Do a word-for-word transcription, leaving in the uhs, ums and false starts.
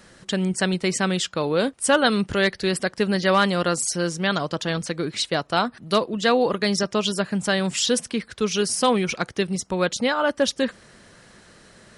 uczennicami tej samej szkoły. Celem projektu jest aktywne działanie oraz zmiana otaczającego ich świata. Do udziału organizatorzy zachęcają wszystkich, którzy są już aktywni społecznie, ale też tych,